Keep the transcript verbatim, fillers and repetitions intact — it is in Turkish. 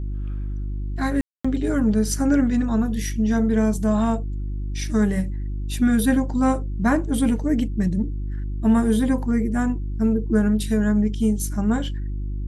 Yani biliyorum da sanırım benim ana düşüncem biraz daha şöyle. Şimdi özel okula, ben özel okula gitmedim. Ama özel okula giden tanıdıklarım, çevremdeki insanlar